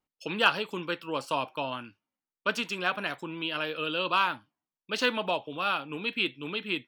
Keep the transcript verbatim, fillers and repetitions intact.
ผมอยากให้คุณไปตรวจสอบก่อนว่าจริงๆแล้วแผนกคุณมีอะไรเออร์เลอร์บ้างไม่ใช่มาบอกผมว่าหนูไม่ผิดหนูไม่ผิด